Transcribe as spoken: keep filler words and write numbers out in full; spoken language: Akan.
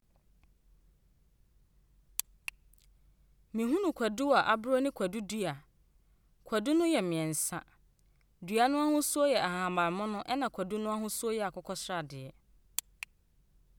Mihunu kwadu a abro ne kwadu dua. Kwadu no ye miensa. Dua no ahosuo ye ahabanmono, ena kwadu no ahosuo ye akokosrade.